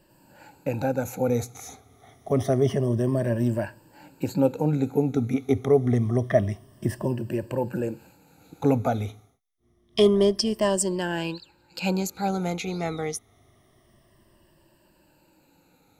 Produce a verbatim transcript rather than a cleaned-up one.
and other forests, conservation of the Mara River is not only going to be a problem locally, it's going to be a problem globally. In mid two thousand nine, Kenya's parliamentary members